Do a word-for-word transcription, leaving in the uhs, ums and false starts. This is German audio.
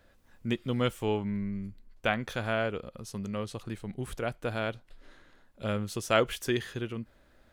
nicht nur vom Denken her, sondern auch so ein bisschen vom Auftreten her, ähm, so selbstsicherer und